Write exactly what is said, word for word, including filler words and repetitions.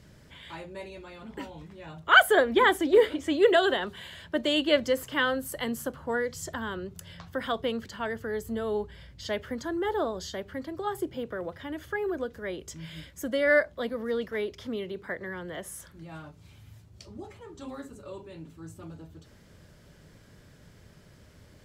I have many in my own home, yeah. Awesome, yeah, so you so you know them. But they give discounts and support um, for helping photographers know, should I print on metal? Should I print on glossy paper? What kind of frame would look great? Mm-hmm. So they're like a really great community partner on this. Yeah. What kind of doors has opened for some of the photographers?